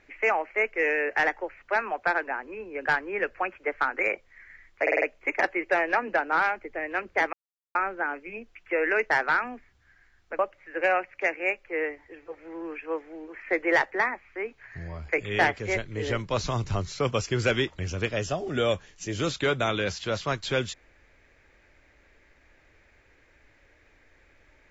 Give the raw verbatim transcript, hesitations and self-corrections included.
Les faits ont fait que à la Cour suprême, mon père a gagné. Il a gagné le point qu'il défendait. Fait que, tu sais, quand t'es un homme d'honneur, t'es un homme qui avance en vie, puis que là, il t'avance, ben, puis tu dirais, ah, c'est correct, euh, je vais vous, je vais vous céder la place, tu sais. Ouais. Fait que Et ça que fait, mais euh... j'aime pas ça entendre ça, parce que vous avez, mais vous avez raison, là. C'est juste que dans la situation actuelle